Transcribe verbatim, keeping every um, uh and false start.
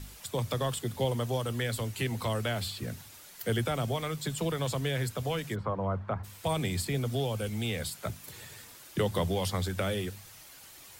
kaksituhattakaksikymmentäkolme vuoden mies on Kim Kardashian. Eli tänä vuonna nyt sitten suurin osa miehistä voikin sanoa, että Pariisin vuoden miestä. Joka vuosihan sitä ei